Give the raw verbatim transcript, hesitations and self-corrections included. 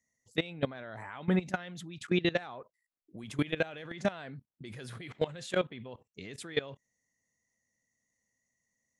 thing, no matter how many times we tweet it out, we tweet it out every time because we want to show people it's real.